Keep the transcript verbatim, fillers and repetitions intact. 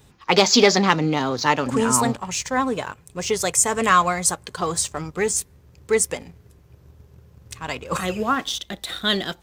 I guess he doesn't have a nose. I don't Queensland, know. Queensland, Australia, which is like seven hours up the coast from Bris Brisbane. How'd I do? I watched a ton of